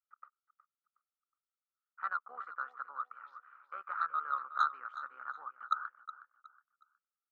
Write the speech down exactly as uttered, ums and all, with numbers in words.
Hän on kuusitoistavuotias, eikä hän ole ollut aviossa vielä vuottakaan.